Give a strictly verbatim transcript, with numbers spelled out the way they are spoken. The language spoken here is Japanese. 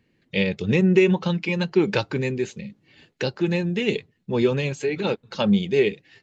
えっと、年齢も関係なく学年ですね。学年でもうよねん生が神で、